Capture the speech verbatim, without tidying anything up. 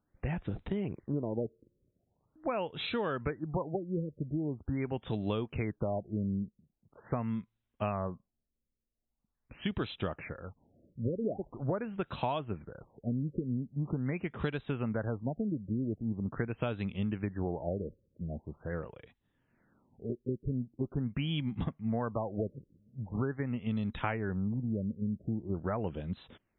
That's a thing. You know, like. Well, sure, but but what you have to do is be able to locate that in some uh, superstructure. What is, the, what is the cause of this? And you can you can make a criticism that has nothing to do with even criticizing individual artists necessarily. It, it can it can be more about what's driven an entire medium into irrelevance.